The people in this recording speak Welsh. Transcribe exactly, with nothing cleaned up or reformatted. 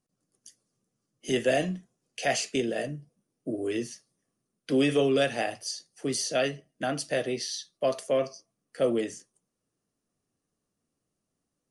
Hufen, cell bilen, ŵydd, dwy fowler het, phwysau, Nant Peris, bodffordd, cywydd.